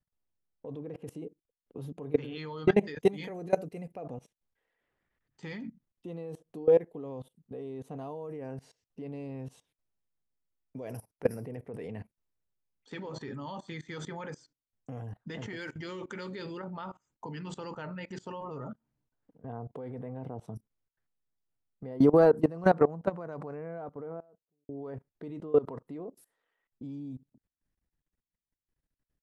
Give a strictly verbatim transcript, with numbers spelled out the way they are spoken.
¿O tú crees que sí? Pues porque Sí, tienes, obviamente tienes sí. carbohidratos, tienes papas, Sí. tienes tubérculos, eh, zanahorias, tienes... Bueno, pero no tienes proteína. Sí, pues sí, no, sí, sí o sí mueres. Ah, De hecho, yo, entonces, yo creo que duras más comiendo solo carne que solo verdura. ah, puede que tengas razón. Mira, yo, voy a- yo tengo una pregunta para poner a prueba tu espíritu deportivo. ¿Y